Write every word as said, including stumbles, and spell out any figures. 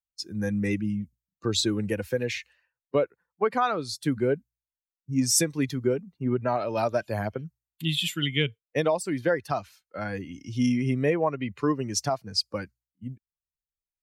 and then maybe pursue and get a finish. But Moicano's too good. He's simply too good. He would not allow that to happen. He's just really good. And also, he's very tough. Uh, he he may want to be proving his toughness, but you,